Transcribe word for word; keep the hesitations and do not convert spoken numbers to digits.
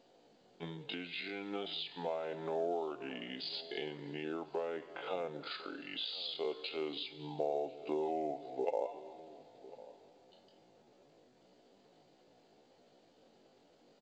Indigenous minorities in nearby countries such as Moldova.